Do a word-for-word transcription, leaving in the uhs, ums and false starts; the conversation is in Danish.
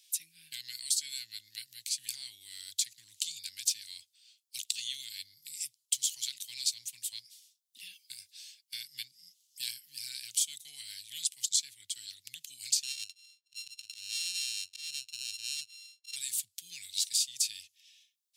tænker jeg. Ja, men også det der, men man kan sige, vi har jo øh, teknologien er med til at, at drive en, et trods alt grønnere samfund frem. Ja. Ja øh, men ja, vi havde, jeg besøg i går af Jyllandsposten chefredaktør Jakob Nybro, han siger, at så er det forbrugerne, der skal sige til